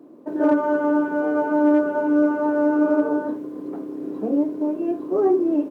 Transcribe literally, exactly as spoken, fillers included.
可以可以可以